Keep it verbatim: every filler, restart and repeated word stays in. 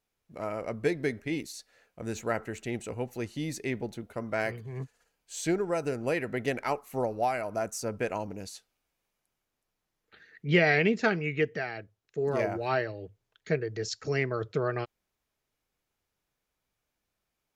uh, a big, big piece of this Raptors team. So hopefully he's able to come back mm-hmm. sooner rather than later. But again, out for a while, that's a bit ominous. Yeah, anytime you get that for yeah. a while kind of disclaimer thrown on